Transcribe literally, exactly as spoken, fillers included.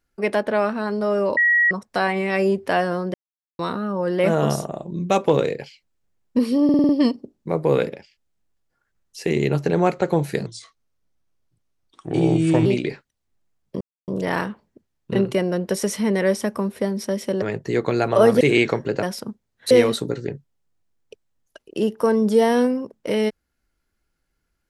que está trabajando no está ahí, está donde más o lejos. No, va a poder, va a poder. Sí, nos tenemos harta confianza. O Y familia. ya, Mm, entiendo. Entonces se generó esa confianza, ese la- Exactamente, yo con la mamá, Oye, sí, completa. caso. Se llevó Eh, súper bien. y con Jan, eh,